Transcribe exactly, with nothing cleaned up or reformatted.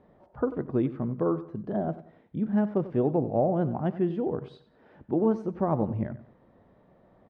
perfectly from birth to death, you have fulfilled the law and life is yours. But what's the problem here?